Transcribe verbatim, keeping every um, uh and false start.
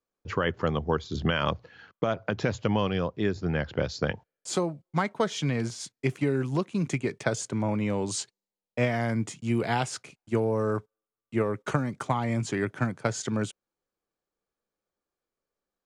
right from the horse's mouth. But a testimonial is the next best thing. So my question is, if you're looking to get testimonials and you ask your your current clients or your current customers,